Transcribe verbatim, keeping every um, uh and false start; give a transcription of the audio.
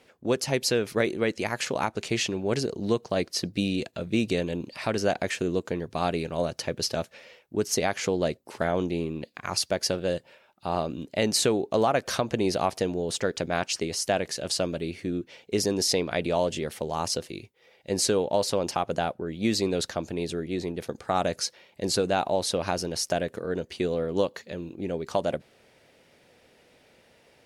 what types of, right, right, the actual application, what does it look like to be a vegan, and how does that actually look on your body and all that type of stuff? What's the actual like grounding aspects of it? Um, and so a lot of companies often will start to match the aesthetics of somebody who is in the same ideology or philosophy. And so also on top of that, we're using those companies, we're using different products. And so that also has an aesthetic or an appeal or a look. And, you know, we call that a